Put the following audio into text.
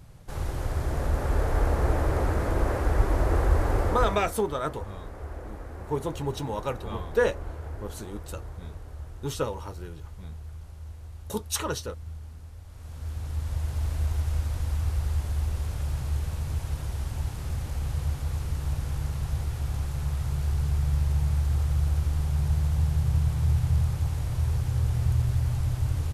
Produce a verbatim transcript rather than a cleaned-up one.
まあまあそうだなと、うん、こいつの気持ちも分かると思って、うん、まあ普通に打ってたの、うん、そしたら俺外れるじゃん、うん、こっちからしたら